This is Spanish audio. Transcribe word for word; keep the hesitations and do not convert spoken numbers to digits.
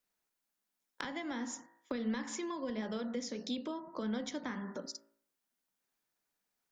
Además, fue el máximo goleador de su equipo con ocho tantos.